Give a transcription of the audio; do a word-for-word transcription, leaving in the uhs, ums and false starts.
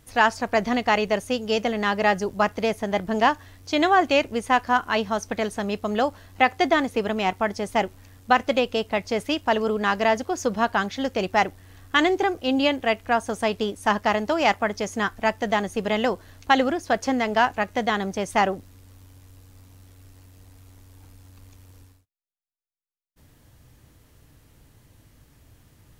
రాష్ట్ర ప్రధాన కార్యదర్శి గేదెల నాగరాజు బర్త్డే సందర్భంగా చినవాల్తేర్ విశాఖ ఐ హాస్పిటల్ సమీపంలో రక్తదాన శిబిరం ఏర్పాటు చేశారు. బర్త్డే కేక్ కట్ చేసి పలువురు నాగరాజుకు శుభాకాంక్షలు తెలిపారు. అనంతరం ఇండియన్ రెడ్ క్రాస్ సొసైటీ సహకారంతో ఏర్పాటు చేసిన రక్తదాన శిబిరంలో పలువురు స్వచ్ఛందంగా రక్తదానం చేశారు.